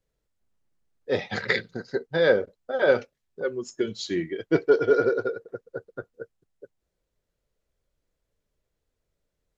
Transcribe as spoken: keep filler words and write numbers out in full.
É, é, é, é música antiga.